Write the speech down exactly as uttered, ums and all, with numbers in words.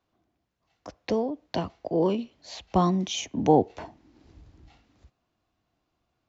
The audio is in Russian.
кто такой спанч боб